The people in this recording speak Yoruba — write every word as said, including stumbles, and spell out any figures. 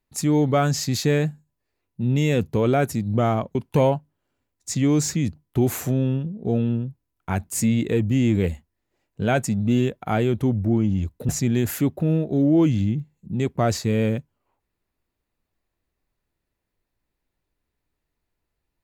tí ó bá ń ṣiṣẹ́ ní ẹ̀tọ́ láti gba ó tọ́ tí ó sì tó fún òun àti ẹbí rẹ̀ láti gbé ayé tó buyì kún. Sì lè fi kún owó yìí nípasẹ̀